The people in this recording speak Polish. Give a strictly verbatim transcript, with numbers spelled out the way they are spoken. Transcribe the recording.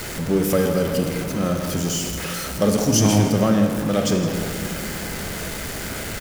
były fajerwerki, przecież bardzo huczne świętowanie, raczej nie.